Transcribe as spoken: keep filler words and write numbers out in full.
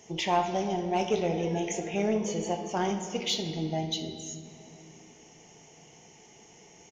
and traveling and regularly makes appearances at science fiction conventions.